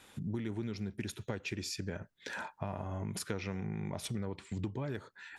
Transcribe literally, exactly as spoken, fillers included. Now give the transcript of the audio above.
были вынуждены переступать через себя. Скажем, особенно вот в Дубаях